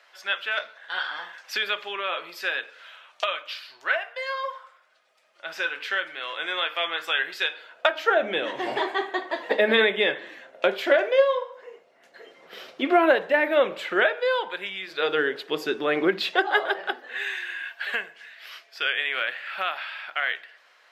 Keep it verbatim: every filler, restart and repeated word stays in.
Snapchat? Uh-uh. As soon as I pulled up, he said, a treadmill? I said, a treadmill. And then like five minutes later, he said, a treadmill. And then again, a treadmill? You brought a daggum treadmill? But he used other explicit language. So anyway, uh, all right.